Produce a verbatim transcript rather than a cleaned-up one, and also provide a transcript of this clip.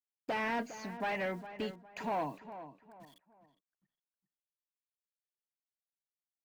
That's rather big talk.